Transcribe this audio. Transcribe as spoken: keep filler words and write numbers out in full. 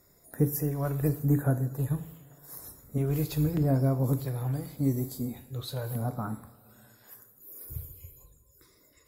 फिर से एक बार वृक्ष दिखा देती हूँ। ये वृक्ष मिल जाएगा बहुत जगह में। ये देखिए दूसरा जगह कहाँ है।